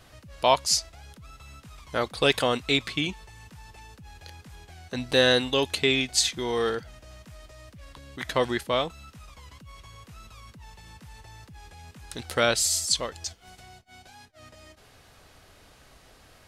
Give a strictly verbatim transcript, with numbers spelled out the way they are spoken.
box. Now click on A P and then locate your recovery file and press start.